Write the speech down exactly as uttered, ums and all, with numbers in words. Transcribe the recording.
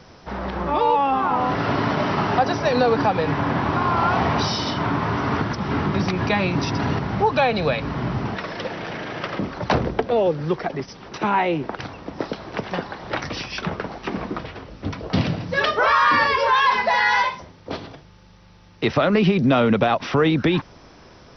Oh. I just let him know we're coming. Shh. He's engaged. We'll go anyway. Oh, look at this tie. Surprise, Dad! If only he'd known about free beef.